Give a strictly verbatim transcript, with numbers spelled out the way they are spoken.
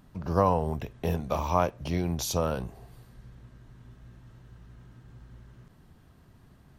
droned in the hot June sun.